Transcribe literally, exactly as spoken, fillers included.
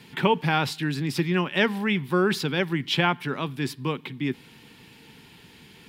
co-pastors, and he said, you know, every verse of every chapter of this book could be a